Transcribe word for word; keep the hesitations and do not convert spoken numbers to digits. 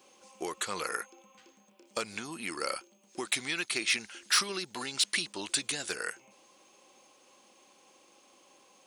or color. A new era where communication truly brings people together.